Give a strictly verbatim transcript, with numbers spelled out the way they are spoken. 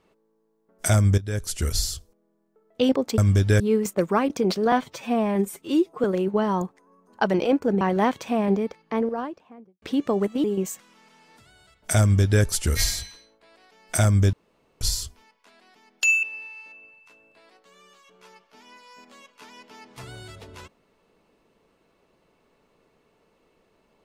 Ambidextrous. Able to Ambidex use the right and left hands equally well. Of an implement by left-handed and right-handed people with ease. Ambidextrous. Ambidextrous.